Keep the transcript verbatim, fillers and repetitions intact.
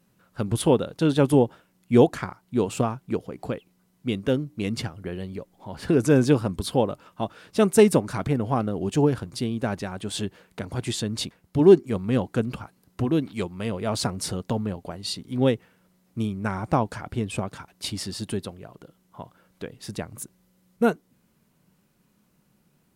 很不错的，这个叫做有卡有刷有回馈，免登免抢人人有、哦、这个真的就很不错了。好，像这种卡片的话呢，我就会很建议大家就是赶快去申请，不论有没有跟团，不论有没有要上车都没有关系，因为你拿到卡片刷卡其实是最重要的。好，对，是这样子。那